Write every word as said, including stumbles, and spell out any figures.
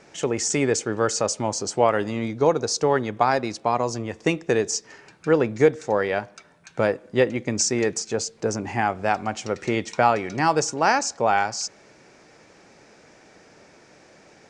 actually see this reverse osmosis water. You know, you go to the store and you buy these bottles and you think that it's really good for you, but yet you can see it just doesn't have that much of a pH value. Now this last glass